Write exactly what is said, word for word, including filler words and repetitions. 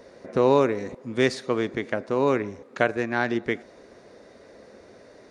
peccatori, vescovi peccatori, cardinali peccatori.